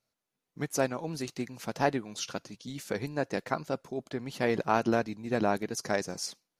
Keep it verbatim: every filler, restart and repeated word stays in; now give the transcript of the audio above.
Mit seiner umsichtigen Verteidigungsstrategie verhindert der kampferprobte Michael Adler die Niederlage des Kaisers.